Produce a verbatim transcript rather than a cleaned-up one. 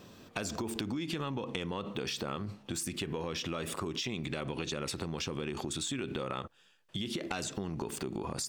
از گفتگویی که من با عماد داشتم، دوستی که باهاش لایف کوچینگ در واقع جلسات مشاوره خصوصی رو دارم، یکی از اون گفتگوهاست.